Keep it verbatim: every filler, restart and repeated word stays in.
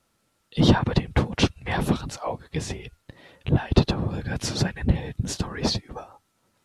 Ich habe dem Tod schon mehrfach ins Auge gesehen, leitete Holger zu seinen Heldenstorys über.